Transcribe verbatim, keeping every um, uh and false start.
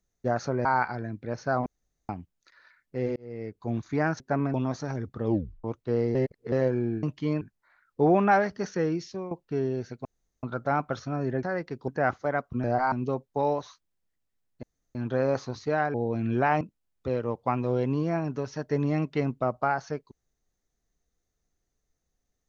Ya eso le da a la empresa una eh, confianza, también conoces el producto, porque el ranking, hubo una vez que se hizo que se contrataban personas directas de que de afuera pues, dando posts en redes sociales o online, pero cuando venían entonces tenían que empaparse